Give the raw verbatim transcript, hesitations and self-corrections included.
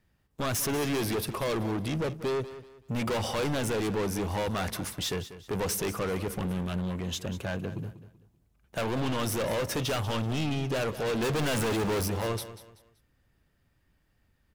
مؤثر ریاضیات کاربردی و به نگاه‌های نظریه بازی‌ها معطوف میشه به واسطه کارهایی که فون نویمن و مورگنشترن کرده بودن. در واقع منازعات جهانی در قالب نظریه بازی‌هاست